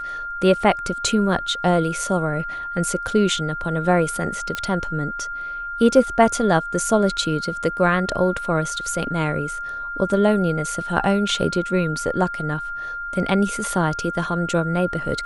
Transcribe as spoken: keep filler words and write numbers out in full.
the effect of too much early sorrow and seclusion upon a very sensitive temperament. Edith better loved the solitude of the grand old forest of Saint Mary's, or the loneliness of her own shaded rooms at Luckenough, than any society the humdrum neighbourhood